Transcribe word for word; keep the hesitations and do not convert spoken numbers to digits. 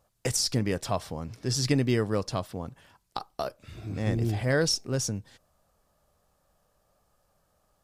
it's going to be a tough one. This is going to be a real tough one. Uh, uh, man, if Harris, listen,